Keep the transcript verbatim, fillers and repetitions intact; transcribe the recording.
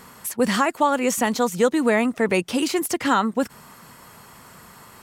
With high-quality essentials you'll be wearing for vacations to come with